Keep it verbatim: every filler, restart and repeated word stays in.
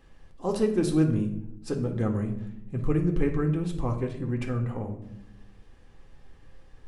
"I'll take this with me," said Montgomery, and putting the paper into his pocket, he returned home.